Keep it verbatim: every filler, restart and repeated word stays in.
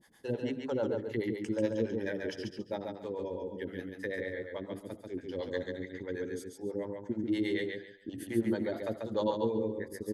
Da piccola perché il leggere mi era piaciuto tanto, ovviamente, quando ho fatto il gioco Il Cavaliere Oscuro, quindi il film che ha fatto dopo, che